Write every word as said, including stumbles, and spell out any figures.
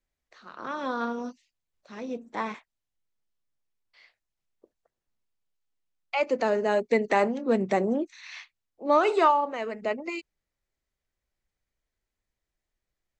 Thỏ ờ, thỏ gì ta? Ê, từ từ từ bình tĩnh bình tĩnh, mới vô mà bình tĩnh đi.